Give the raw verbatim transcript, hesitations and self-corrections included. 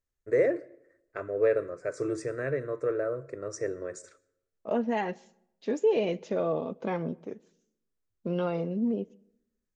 a movernos, a solucionar en otro lado que no sea el nuestro. O sea, s- yo sí he hecho trámites, no en mis.